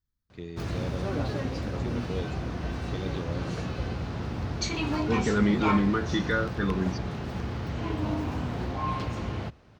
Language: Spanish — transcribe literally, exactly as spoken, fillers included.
que se haga la, la separación de poderes que la lleva a eso. Porque la, la misma chica te lo menciona.